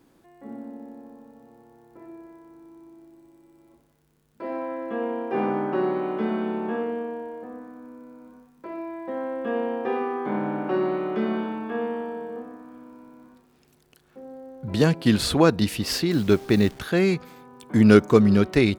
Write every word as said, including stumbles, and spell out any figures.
Bien qu'il soit difficile de pénétrer une communauté